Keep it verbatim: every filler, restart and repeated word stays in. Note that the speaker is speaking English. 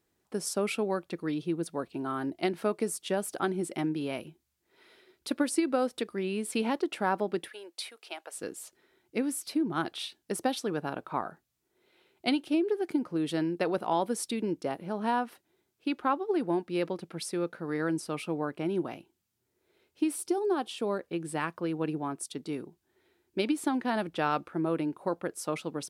the social work degree he was working on and focus just on his M B A. To pursue both degrees, he had to travel between two campuses. It was too much, especially without a car. And he came to the conclusion that with all the student debt he'll have, he probably won't be able to pursue a career in social work anyway. He's still not sure exactly what he wants to do. Maybe some kind of job promoting corporate social responsibility